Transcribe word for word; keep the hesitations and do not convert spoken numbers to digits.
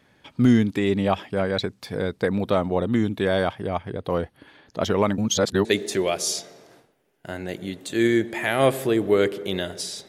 myyntiin ja, ja, ja sitten tein muutaman vuoden myyntiä ja, ja, ja toi taisi olla niin kuin speak to us and that you do powerfully work in us